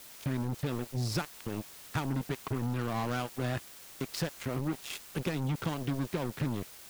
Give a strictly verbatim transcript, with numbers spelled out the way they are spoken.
and tell exactly how many Bitcoin there are out there, et cetera, which, again, you can't do with gold, can you?